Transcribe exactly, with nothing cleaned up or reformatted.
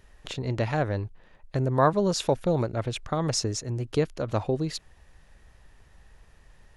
into heaven, and the marvelous fulfillment of his promises in the gift of the Holy Spirit.